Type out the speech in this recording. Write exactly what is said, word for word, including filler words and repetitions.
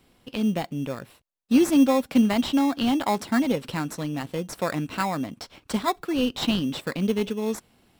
in Bettendorf, using both conventional and alternative counseling methods for empowerment to help create change for individuals